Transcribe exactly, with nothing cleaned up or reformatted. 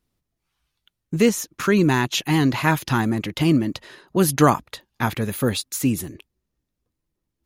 This pre-match and halftime entertainment was dropped after the first season.